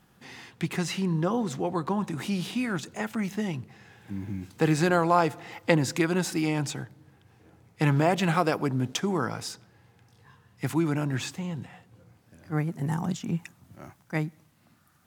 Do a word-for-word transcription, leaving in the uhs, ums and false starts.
because he knows what we're going through. He hears everything mm-hmm. that is in our life and has given us the answer. And imagine how that would mature us if we would understand that. Great analogy. Yeah. Great.